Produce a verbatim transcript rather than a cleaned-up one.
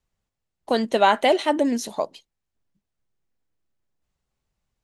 كنت بعتها لحد من صحابي.